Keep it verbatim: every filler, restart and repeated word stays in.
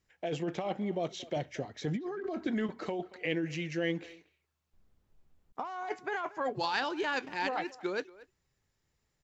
as we're talking about spec trucks. Have you heard about the new Coke energy drink? Uh, it's been out for a while. Yeah, I've had right. it. It's good.